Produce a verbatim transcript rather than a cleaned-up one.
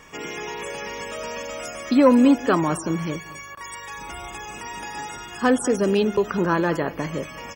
ये उम्मीद का मौसम है। हल से जमीन को खंगाला जाता है।